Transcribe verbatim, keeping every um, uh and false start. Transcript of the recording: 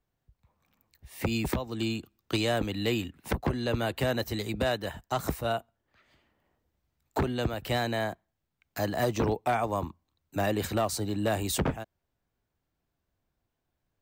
في فضل قيام الليل، فكلما كانت العبادة أخفى كلما كان الأجر أعظم مع الإخلاص لله سبحانه.